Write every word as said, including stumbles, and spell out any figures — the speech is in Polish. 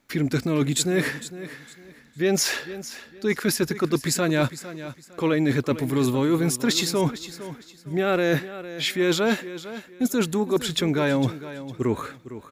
firm technologicznych, więc tutaj kwestia tylko dopisania kolejnych etapów rozwoju, więc treści są w miarę świeże, więc też długo przyciągają ruch.